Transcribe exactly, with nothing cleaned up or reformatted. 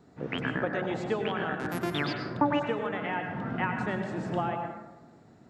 But then you still want to still want to add accents. It's like